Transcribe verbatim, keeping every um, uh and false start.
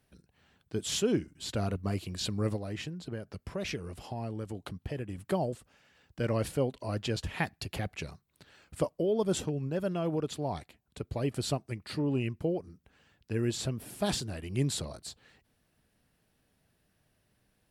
that Sue started making some revelations about the pressure of high-level competitive golf that I felt I just had to capture. For all of us who'll never know what it's like to play for something truly important, there is some fascinating insights